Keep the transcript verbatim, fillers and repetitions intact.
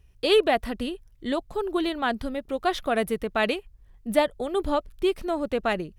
এই ব্যথাটি লক্ষণগুলির মাধ্যমে প্রকাশ করা যেতে পারে, যার অনুভব তীক্ষ্ণ হতে পারে।